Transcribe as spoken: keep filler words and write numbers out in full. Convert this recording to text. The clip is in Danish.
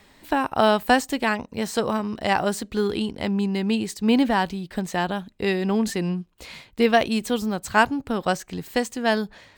Før, og første gang jeg så ham er også blevet en af mine mest mindeværdige koncerter øh, nogensinde. Det var i to tusind og tretten på Roskilde Festival,